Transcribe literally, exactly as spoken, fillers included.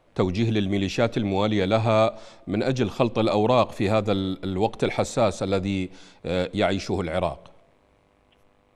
توجيه للميليشيات الموالية لها من أجل خلط الأوراق في هذا الوقت الحساس الذي يعيشه العراق؟